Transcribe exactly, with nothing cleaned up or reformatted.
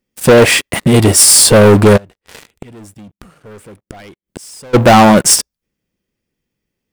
fish, and it is so good. It is the perfect bite, so balanced.